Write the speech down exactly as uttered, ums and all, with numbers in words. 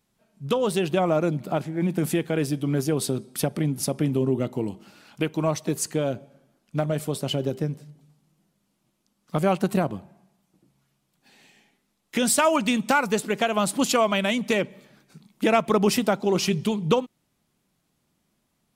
douăzeci de ani la rând ar fi venit în fiecare zi Dumnezeu să se aprindă, să aprindă un rug acolo. Recunoașteți că n-ar mai fost așa de atent? Avea altă treabă. Când Saul din Tars, despre care v-am spus ceva mai înainte, era prăbușit acolo și Domnul